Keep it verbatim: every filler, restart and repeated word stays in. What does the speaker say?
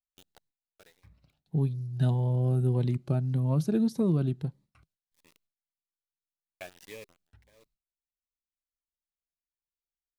Uy, no, Dua Lipa, no. ¿A usted le gusta Dua Lipa? Canción.